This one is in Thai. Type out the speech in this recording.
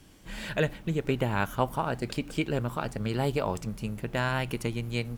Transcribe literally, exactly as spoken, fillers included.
อะไรแล้วอย่าไปด่าเขาเขาอาจจะคิดคิดเลยมันเขาอาจจะไม่ไล่แกออกจริงๆก็ได้แกใจเย็น